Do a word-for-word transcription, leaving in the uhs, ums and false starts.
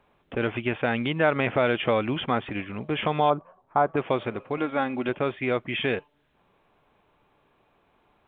ترافیک سنگین در محور چالوس مسیر جنوب به شمال، حد فاصله پل زنگوله تا سیاه‌پیشه.